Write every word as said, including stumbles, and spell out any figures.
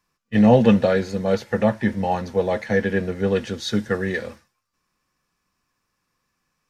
In olden days the most productive mines were located in the village of Sukaria.